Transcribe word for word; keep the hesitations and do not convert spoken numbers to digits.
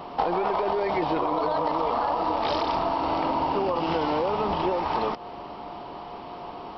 Ay böyle galiba geçerim. Duvarım ne? Yardım güzel.